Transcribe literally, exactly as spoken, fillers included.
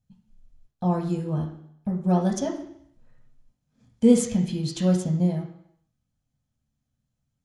Are you a, a relative? This confused Joyce anew.